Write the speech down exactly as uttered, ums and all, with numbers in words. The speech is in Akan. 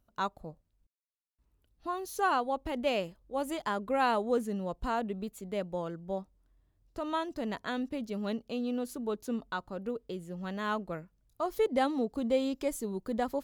akọ. Hon so a wopede woze agro a wozi no paado bi te de bọọlbọ. Tomanto na ampeji hon enyi no so botum akodo ezi hon agor. Ofi dam wukuda yi kesi wukuda